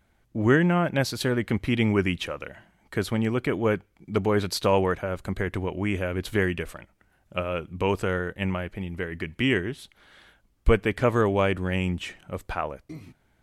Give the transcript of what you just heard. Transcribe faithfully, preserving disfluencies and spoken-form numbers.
we're not necessarily competing with each other. Because when you look at what the boys at Stalwart have compared to what we have, it's very different. Uh, both are, in my opinion, very good beers, but they cover a wide range of palate.